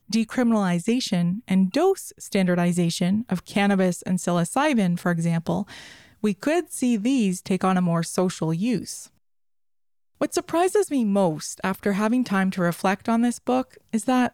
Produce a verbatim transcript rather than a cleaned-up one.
decriminalization and dose standardization of cannabis and psilocybin, for example, we could see these take on a more social use. What surprises me most after having time to reflect on this book is that